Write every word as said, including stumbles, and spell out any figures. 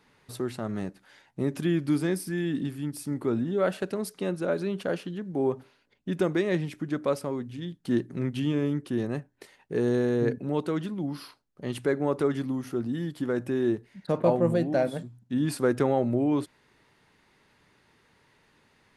nosso orçamento. Entre duzentos e vinte e cinco ali, eu acho que até uns quinhentos reais a gente acha de boa. E também a gente podia passar o dia, que, um dia em que, né? É, Hum. um hotel de luxo. A gente pega um hotel de luxo ali que vai ter Só para aproveitar, né? almoço, isso, vai ter um almoço.